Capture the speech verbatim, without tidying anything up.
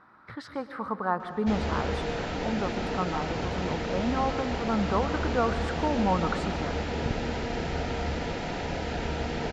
Geschikt voor gebruiksbinnenshuis, omdat het kan leiden tot een opeenhoping van een dodelijke dosis koolmonoxide.